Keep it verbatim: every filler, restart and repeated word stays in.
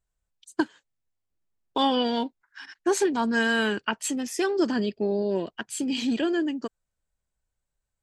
어. 사실 나는 아침에 수영도 다니고 아침에 일어나는 거